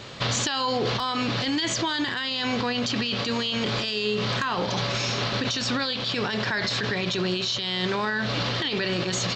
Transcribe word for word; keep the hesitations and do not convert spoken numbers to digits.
So um, in this one, I am going to be doing a owl, which is really cute on cards for graduation, or anybody, I guess, if